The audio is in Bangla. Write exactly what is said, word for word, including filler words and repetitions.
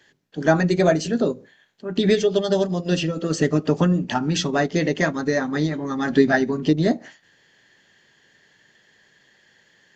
তো গ্রামের দিকে বাড়ি ছিল তো তো টিভি চলতো না, তখন বন্ধ ছিল। তো সে তখন ঠাম্মি সবাইকে ডেকে আমাদের আমি এবং আমার দুই ভাই বোনকে নিয়ে